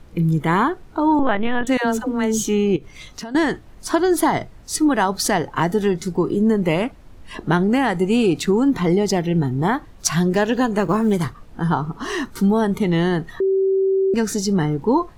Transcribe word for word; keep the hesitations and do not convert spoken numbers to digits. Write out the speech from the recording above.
입니다. 어우, 안녕하세요, 성만 씨. 저는 서른 살, 스물아홉 살 아들을 두고 있는데 막내 아들이 좋은 반려자를 만나 장가를 간다고 합니다. 부모한테는 신경 쓰지 말고